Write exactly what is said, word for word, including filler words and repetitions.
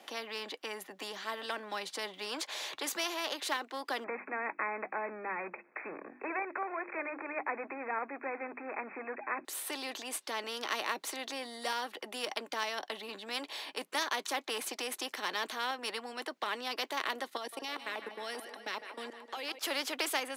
Care range is the हाइड्रोलॉन moisture range, जिसमें है एक shampoo, conditioner and a night cream. Event को host करने के लिए अदिति राव भी प्रेजेंट थी and she looked absolutely stunning. I absolutely loved the entire arrangement. इतना अच्छा टेस्टी टेस्टी खाना था, मेरे मुंह में तो पानी आ गया था। And the first thing I had was मैकरोन, और ये छोटे छोटे साइजेस